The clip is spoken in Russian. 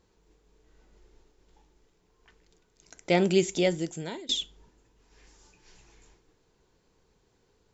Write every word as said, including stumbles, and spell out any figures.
ты английский язык знаешь